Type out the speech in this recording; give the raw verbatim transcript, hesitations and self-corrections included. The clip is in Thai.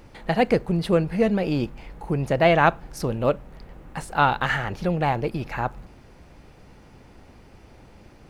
และถ้าเกิดคุณชวนเพื่อนมาอีกคุณจะได้รับส่วนลดอาหารที่โรงแรมได้อีกครับ